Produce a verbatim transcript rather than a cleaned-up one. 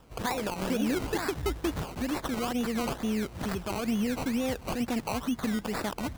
Für mich, würdest du sagen, sowas wie die Bauernhilfe hier sind dann auch ein politischer Akt?